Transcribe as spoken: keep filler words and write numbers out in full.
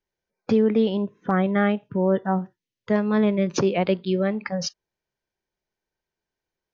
relatively infinite pool of thermal energy at a given constant